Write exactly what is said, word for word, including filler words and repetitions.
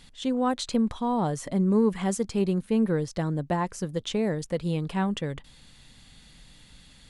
She watched him pause and move hesitating fingers down the backs of the chairs that he encountered.